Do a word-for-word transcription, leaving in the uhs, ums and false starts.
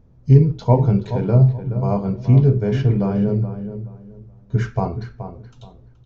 Im Trockenkeller waren viele Wäscheleinen gespannt.